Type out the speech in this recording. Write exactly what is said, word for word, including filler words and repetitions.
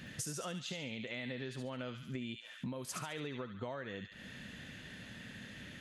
This is Unchained, and it is one of the most highly regarded